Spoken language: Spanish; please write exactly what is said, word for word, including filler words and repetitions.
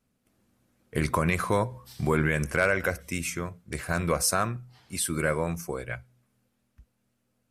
El conejo vuelve a entrar al castillo, dejando a Sam y su dragón fuera.